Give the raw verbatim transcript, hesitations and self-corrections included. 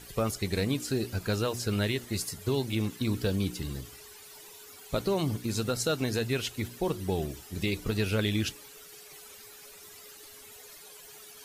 испанской границы оказался на редкость долгим и утомительным. Потом, из-за досадной задержки в Портбоу, где их продержали лишь